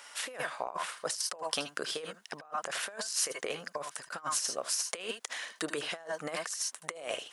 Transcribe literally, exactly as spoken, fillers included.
Fierhoff was talking to him about the first sitting of the Council of State to be held next day.